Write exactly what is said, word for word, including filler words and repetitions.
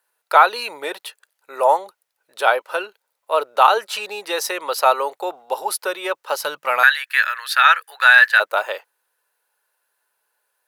काली मिर्च, लौंग, जायफल और दालचीनी जैसे मसालों को बहुस्तरीय फसल प्रणाली के अनुसार उगाया जाता है।